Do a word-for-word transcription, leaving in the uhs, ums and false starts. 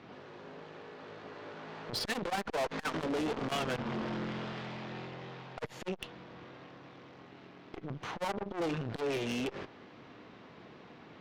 Sam Blackwell out in the lead at the moment. I think it would probably be